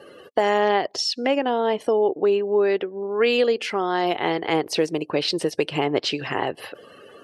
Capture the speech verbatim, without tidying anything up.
that Meg and I thought we would really try and answer as many questions as we can that you have.